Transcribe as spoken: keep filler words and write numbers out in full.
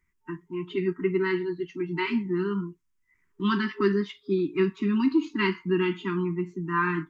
Assim, eu tive o privilégio nos últimos dez anos. Uma das coisas que eu tive muito estresse durante a universidade,